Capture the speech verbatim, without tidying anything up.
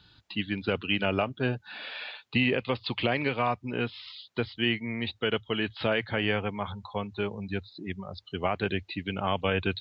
Detektivin Sabrina Lampe, die etwas zu klein geraten ist, deswegen nicht bei der Polizei Karriere machen konnte und jetzt eben als Privatdetektivin arbeitet.